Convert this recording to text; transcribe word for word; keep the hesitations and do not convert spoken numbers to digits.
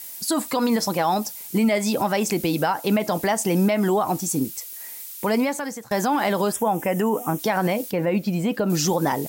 Sauf qu'en mille neuf cent quarante, les nazis envahissent les Pays-Bas et mettent en place les mêmes lois antisémites. Pour l'anniversaire de ses treize ans, elle reçoit en cadeau un carnet qu'elle va utiliser comme journal.